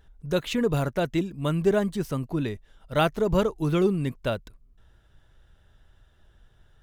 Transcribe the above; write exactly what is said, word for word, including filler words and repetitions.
दक्षिण भारतातील मंदिरांची संकुले रात्रभर उजळून निघतात.